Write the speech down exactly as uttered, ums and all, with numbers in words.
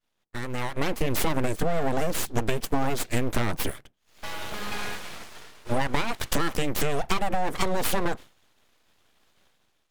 And their nineteen seventy-three release, The Beach Boys in Concert. We're back talking to editor of Endless Summer,